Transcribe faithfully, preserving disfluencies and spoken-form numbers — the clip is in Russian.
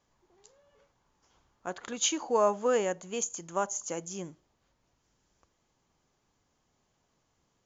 отключи хуавей о двести двадцать один